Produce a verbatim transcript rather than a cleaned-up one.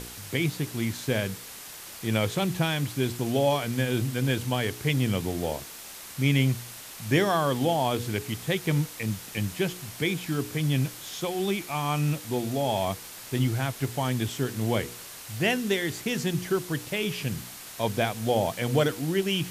basically said, you know, sometimes there's the law and then there's my opinion of the law. Meaning there are laws that if you take them and, and just base your opinion solely on the law, then you have to find a certain way. Then there's his interpretation of that law and what it really